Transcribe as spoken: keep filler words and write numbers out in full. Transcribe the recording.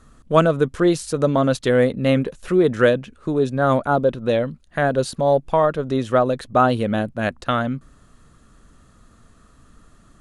One of the priests of the monastery, named Thruidred, who is now abbot there, had a small part of these relics by him at that time.